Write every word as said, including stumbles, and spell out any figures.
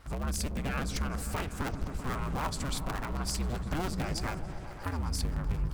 I want to see the guys trying to fight for, for a roster spot. I want to see what those guys have. I don't want to see Irving